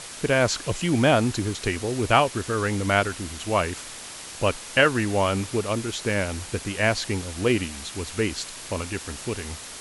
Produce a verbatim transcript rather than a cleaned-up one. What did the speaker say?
could ask a few men to his table without referring the matter to his wife, but everyone would understand that the asking of ladies was based on a different footing.